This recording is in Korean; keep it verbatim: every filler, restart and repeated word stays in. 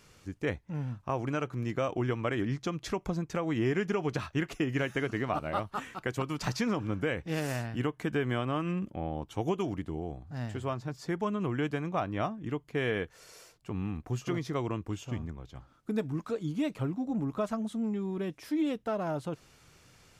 때 음. 아 우리나라 금리가 올 연말에 일 점 칠오 퍼센트라고 예를 들어보자 이렇게 얘기를 할 때가 되게 많아요. 그러니까 저도 자신은 없는데 예. 이렇게 되면은 어 적어도 우리도 예. 최소한 세 번은 올려야 되는 거 아니야? 이렇게 좀 보수적인 시각으로는 볼 수도 있는 거죠. 근데 물가 이게 결국은 물가 상승률의 추이에 따라서